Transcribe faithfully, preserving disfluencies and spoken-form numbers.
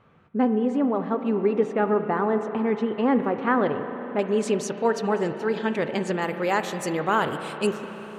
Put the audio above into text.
Magnesium will help you rediscover balance, energy, and vitality. Magnesium supports more than three hundred enzymatic reactions in your body, including